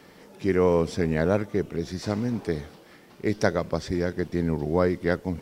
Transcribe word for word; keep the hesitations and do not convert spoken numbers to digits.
Quiero señalar que precisamente esta capacidad que tiene Uruguay, que ha construido